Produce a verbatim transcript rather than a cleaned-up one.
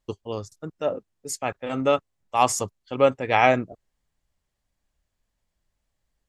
خلاص انت تسمع الكلام ده تعصب، خلي بالك انت جعان.